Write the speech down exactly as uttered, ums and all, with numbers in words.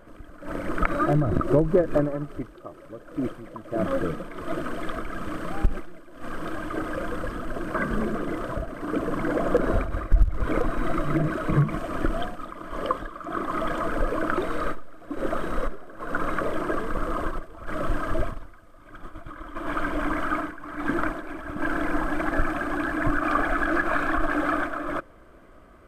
Emma, go get an empty cup. Let's see if you can capture it.